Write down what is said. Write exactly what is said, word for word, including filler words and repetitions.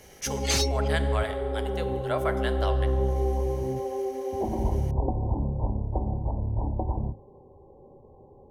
छोटे मोठ्यान म्हळें आनी ते उंदरा फाटल्यान धांवले.